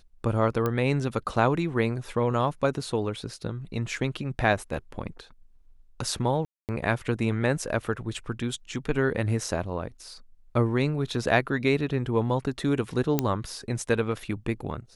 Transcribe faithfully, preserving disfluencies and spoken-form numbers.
but are the remains of a cloudy ring thrown off by the solar system in shrinking past that point. A small ring after the immense effort which produced Jupiter and his satellites. A ring which is aggregated into a multitude of little lumps instead of a few big ones.